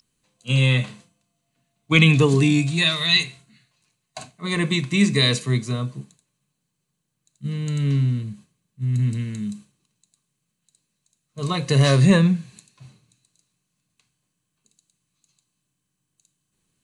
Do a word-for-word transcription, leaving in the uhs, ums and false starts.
Yeah. Winning the league, yeah, right? How are we gonna beat these guys, for example? Hmm. Mm-hmm. I'd like to have him.